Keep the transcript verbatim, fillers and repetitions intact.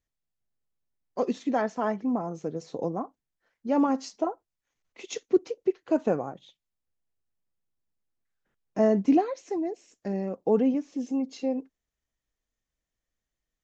O Üsküdar sahil manzarası olan yamaçta küçük butik bir kafe var. Ee, dilerseniz e, orayı sizin için